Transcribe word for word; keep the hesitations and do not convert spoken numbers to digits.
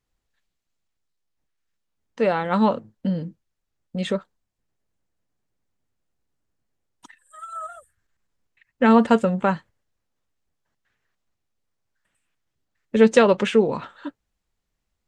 对啊，然后嗯，你说，然后他怎么办？他说叫的不是我。